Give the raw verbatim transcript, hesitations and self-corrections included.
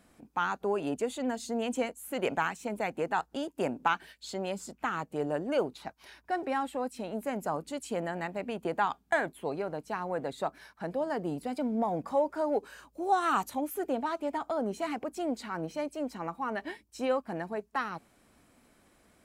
八多，也就是呢十年前 四点八， 现在跌到 一点八， 十年是大跌了六成。更不要说前一阵子之前呢，南非币跌到二左右的价位的时候，很多的理专就猛扣客户，哇，从 四点八 跌到二，你现在还不进场，你现在进场的话呢，极有可能会大